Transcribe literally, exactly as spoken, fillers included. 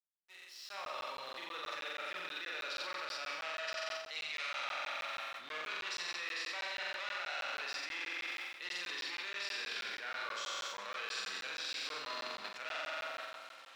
Sábado, con motivo de la celebración del Día de las Fuerzas Armadas en Granada. Los reyes de España van a presidir este desfile, se les rendirán los honores militares y comenzará